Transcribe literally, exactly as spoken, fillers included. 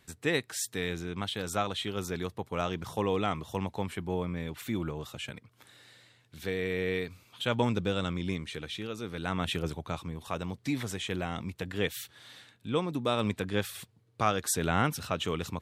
זה טקסט, זה מה שעזר לשיר הזה להיות פופולרי בכל העולם, בכל מקום שבו הם הופיעו לאורך השנים. ועכשיו בואו נדבר על המילים של השיר הזה, ולמה השיר הזה כל כך מיוחד. המוטיב הזה של המתאגרף. לא מדובר על מתאגרף פר אקסלנס, אחד שהולך